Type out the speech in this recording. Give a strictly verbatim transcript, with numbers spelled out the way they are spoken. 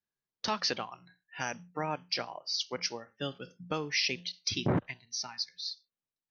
Toxodon had broad jaws which were filled with bow-shaped teeth and incisors.